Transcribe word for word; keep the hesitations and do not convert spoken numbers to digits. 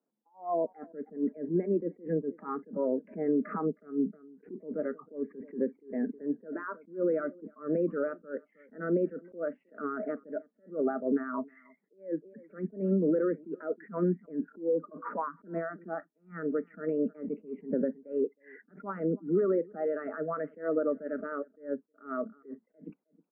all efforts and as many decisions as possible can come from, from people that are closest to the students. And so that's really our, our major effort and our major push uh, at the federal level now is strengthening literacy outcomes in schools across America and returning education to the state. That's why I'm really excited. I, I want to share a little bit about this, uh, this